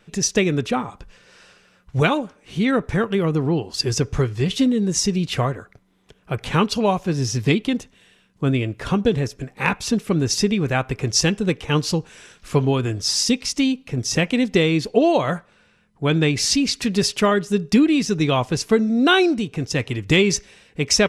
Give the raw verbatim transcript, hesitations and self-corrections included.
to stay in the job. Well, here apparently are the rules. There's a provision in the city charter. A council office is vacant when the incumbent has been absent from the city without the consent of the council for more than sixty consecutive days, or when they cease to discharge the duties of the office for ninety consecutive days, except